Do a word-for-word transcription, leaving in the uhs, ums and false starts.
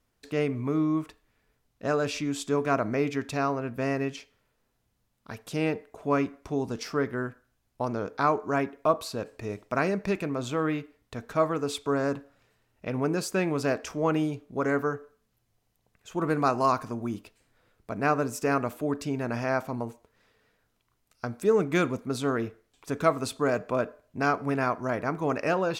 game moved. L S U still got a major talent advantage. I can't quite pull the trigger on the outright upset pick, but I am picking Missouri to cover the spread. And when this thing was at twenty, whatever, this would have been my lock of the week. But now that it's down to fourteen and a half, I'm a, I'm feeling good with Missouri to cover the spread, but not win outright. I'm going L S